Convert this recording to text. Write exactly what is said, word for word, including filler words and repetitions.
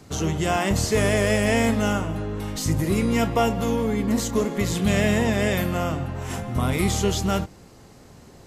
Ζω για εσένα, συντρίμια παντού είναι σκορπισμένα, μα ίσως να